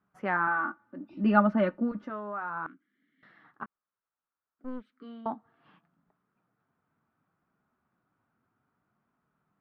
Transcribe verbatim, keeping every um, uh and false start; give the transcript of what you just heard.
hacia, digamos, Ayacucho, a, a Cusco.